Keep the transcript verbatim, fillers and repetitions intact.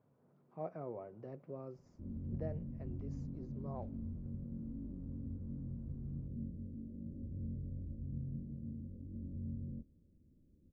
However, that was then and this is now.